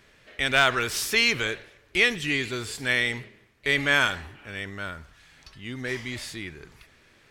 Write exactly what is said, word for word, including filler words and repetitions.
And I receive it in Jesus' name. Amen and amen. You may be seated.